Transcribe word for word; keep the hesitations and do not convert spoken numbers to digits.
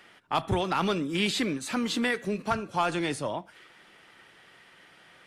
앞으로 남은 이심, 삼심의 공판 과정에서